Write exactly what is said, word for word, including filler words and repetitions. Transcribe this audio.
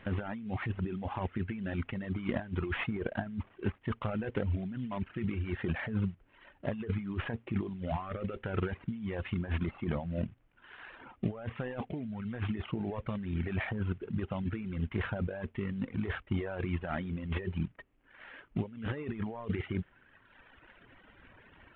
زعيم حزب المحافظين الكندي أندرو شير أمس استقالته من منصبه في الحزب الذي يشكل المعارضة الرسمية في مجلس العموم. وسيقوم المجلس الوطني للحزب بتنظيم انتخابات لاختيار زعيم جديد. ومن غير الواضح